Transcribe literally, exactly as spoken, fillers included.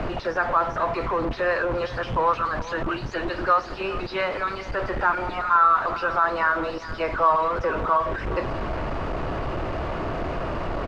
i czy zakład opiekuńczy, również też położony przy ulicy Bydgoskiej, gdzie no niestety tam nie ma ogrzewania miejskiego, tylko